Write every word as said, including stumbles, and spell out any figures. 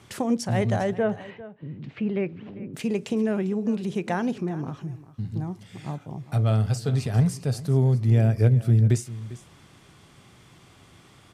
Smartphone-Zeitalter viele, viele Kinder und Jugendliche gar nicht mehr machen. Mhm. Ne? Aber, Aber hast du nicht Angst, dass du dir irgendwie ein bisschen